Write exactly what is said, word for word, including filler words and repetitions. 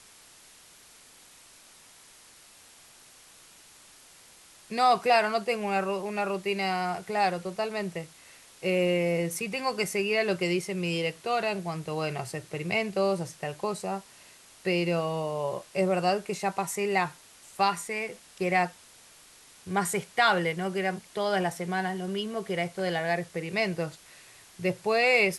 No, claro, no tengo una, ru- una rutina, claro, totalmente. Eh, sí tengo que seguir a lo que dice mi directora en cuanto, bueno, hace experimentos, hace tal cosa, pero es verdad que ya pasé la fase que era más estable, ¿no? Que eran todas las semanas lo mismo, que era esto de largar experimentos. Después,